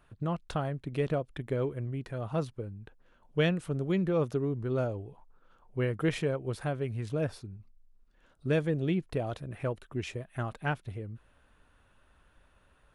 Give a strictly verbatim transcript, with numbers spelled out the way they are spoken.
not time to get up to go and meet her husband, when from the window of the room below, where Grisha was having his lesson, Levin leaped out and helped Grisha out after him.